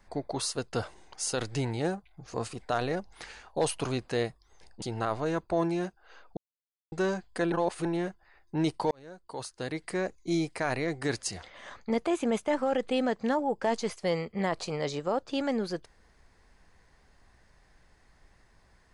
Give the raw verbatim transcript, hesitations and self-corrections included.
Кукусвета. Сардиния в Италия, островите Окинава, Япония, Уинда, Калифорния, Никоя, Коста Рика и Икария, Гърция. На тези места хората имат много качествен начин на живот и именно за